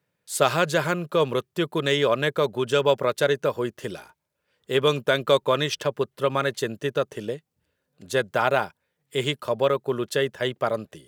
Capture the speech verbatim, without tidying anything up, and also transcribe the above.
ଶାହାଜାହାନ୍‌ଙ୍କ ମୃତ୍ୟୁକୁ ନେଇ ଅନେକ ଗୁଜବ ପ୍ରଚାରିତ ହୋଇଥିଲା, ଏବଂ ତାଙ୍କ କନିଷ୍ଠ ପୁତ୍ରମାନେ ଚିନ୍ତିତ ଥିଲେ ଯେ ଦାରା ଏହି ଖବରକୁ ଲୁଚାଇ ଥାଇପାରନ୍ତି ।